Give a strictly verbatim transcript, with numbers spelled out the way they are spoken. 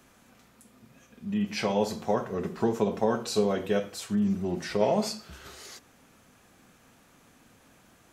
the jaws apart, or the profile apart, so I get three inbuilt jaws.